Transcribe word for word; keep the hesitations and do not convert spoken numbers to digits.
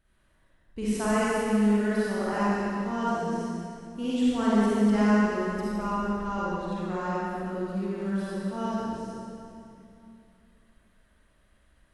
Besides the universal active causes, each one is endowed with its proper powers derived from those universal causes.